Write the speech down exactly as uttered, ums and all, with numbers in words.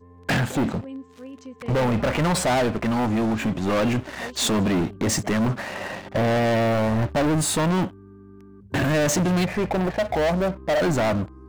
ficam. Bom, e pra quem não sabe, pra quem não ouviu o último episódio sobre esse tema, é... paralisia do sono é simplesmente como você acorda paralisado.